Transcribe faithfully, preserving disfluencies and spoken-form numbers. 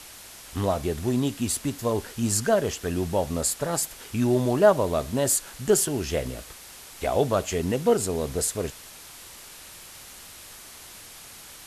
Младият войник изпитвал изгаряща любовна страст и умолявал Агнес да се оженят. Тя обаче не бързала да свърши